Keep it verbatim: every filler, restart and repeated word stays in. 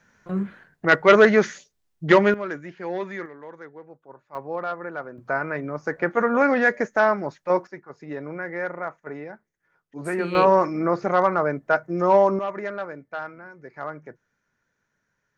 Me acuerdo ellos, yo mismo les dije, odio el olor de huevo, por favor abre la ventana y no sé qué, pero luego ya que estábamos tóxicos y en una guerra fría, pues ellos Sí, no, no cerraban la ventana, no, no abrían la ventana, dejaban que